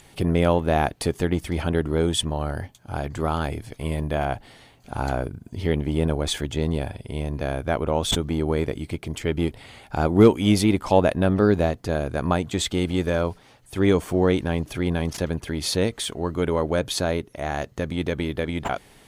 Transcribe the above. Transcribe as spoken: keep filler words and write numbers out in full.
can mail that to thirty-three hundred Rosemar uh, Drive and uh, uh, here in Vienna, West Virginia. And uh, that would also be a way that you could contribute. Uh, real easy to call that number that uh, that Mike just gave you, though, three oh four, eight nine three, nine seven three six, or go to our website at w w w dot